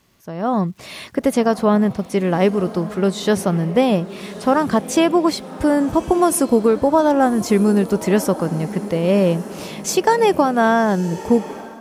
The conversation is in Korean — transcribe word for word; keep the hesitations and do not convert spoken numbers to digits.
었어요. 그때 제가 좋아하는 덕질을 라이브로 또 불러주셨었는데 저랑 같이 해보고 싶은 퍼포먼스 곡을 뽑아달라는 질문을 또 드렸었거든요. 그때 시간에 관한 곡